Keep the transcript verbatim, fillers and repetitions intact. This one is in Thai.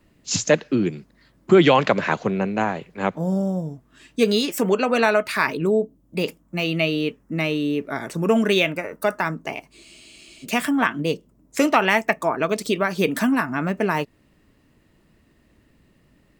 เซตอื่นเพื่อย้อนกลับมาหาคนนั้นได้นะครับโอ้อย่างนี้สมมุติเราเวลาเราถ่ายรูปเด็กในในในสมมุติโรงเรียนก็ก็ตามแต่แค่ข้างหลังเด็กซึ่งตอนแรกแต่ก่อนเราก็จะคิดว่าเห็นข้างหลังอะไม่เป็นไร